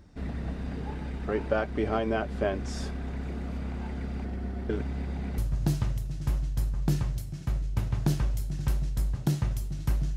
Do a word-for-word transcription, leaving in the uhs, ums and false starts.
Right back behind that fence.